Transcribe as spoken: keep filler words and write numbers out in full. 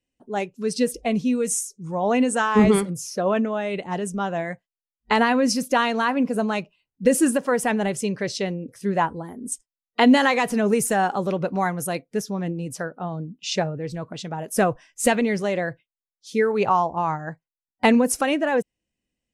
like was just, and he was rolling his eyes mm-hmm. and so annoyed at his mother. And I was just dying laughing because I'm like, this is the first time that I've seen Christian through that lens. And then I got to know Lisa a little bit more and was like, this woman needs her own show. There's no question about it. So seven years later, here we all are. And what's funny that I was